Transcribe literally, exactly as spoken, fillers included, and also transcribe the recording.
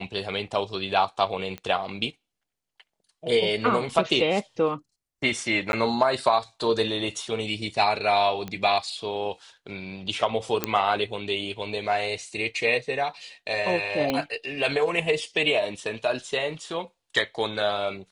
completamente autodidatta con entrambi. E non ho Ah, infatti, perfetto. sì, sì, non ho mai fatto delle lezioni di chitarra o di basso, mh, diciamo formale con dei, con dei maestri, eccetera. Ok. Eh, la mia unica esperienza in tal senso, cioè con, ehm,